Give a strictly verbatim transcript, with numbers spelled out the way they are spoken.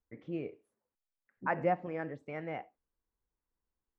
your kids. I definitely understand that.